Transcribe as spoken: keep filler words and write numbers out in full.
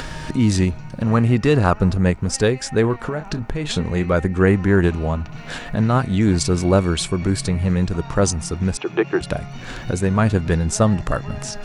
easy, and when he did happen to make mistakes, they were corrected patiently by the gray-bearded one, and not used as levers for boosting him into the presence of Mister Bickersdyke, as they might have been in some departments.